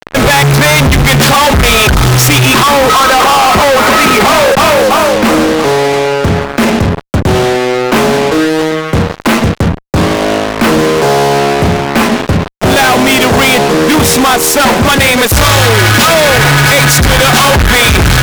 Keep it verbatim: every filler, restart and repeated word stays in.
Back then you can call me C E O of the R O C. Ho, ho, ho. Myself, my name is Ho, Ho, H to the O B.